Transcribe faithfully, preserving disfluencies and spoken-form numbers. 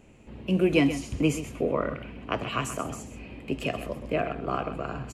ingredients listed for uh, the hot sauce. Be careful. There are a lot of uh,